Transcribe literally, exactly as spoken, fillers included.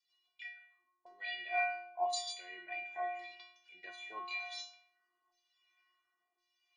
Orenda also started manufacturing industrial gas.